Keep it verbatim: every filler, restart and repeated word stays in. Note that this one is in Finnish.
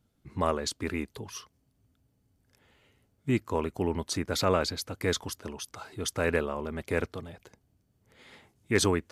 Male spiritus. Viikko oli kulunut siitä salaisesta keskustelusta, josta edellä olemme kertoneet. Jesuit